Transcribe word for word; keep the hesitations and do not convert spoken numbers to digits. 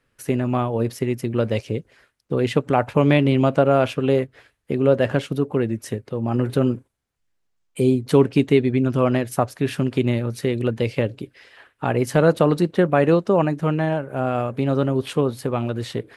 Cinema, web series এগুলো দেখে। তো এইসব প্ল্যাটফর্মের নির্মাতারা আসলে এগুলো দেখার সুযোগ করে দিচ্ছে। তো মানুষজন এই চরকিতে বিভিন্ন ধরনের সাবস্ক্রিপশন কিনে হচ্ছে এগুলো দেখে আর কি। আর এছাড়া চলচ্চিত্রের বাইরেও তো অনেক ধরনের আহ বিনোদনের উৎস হচ্ছে বাংলাদেশে।